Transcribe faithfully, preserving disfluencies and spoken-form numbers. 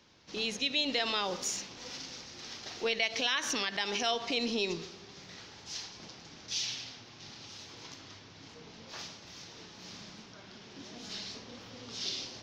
He is giving them out with the class madam helping him.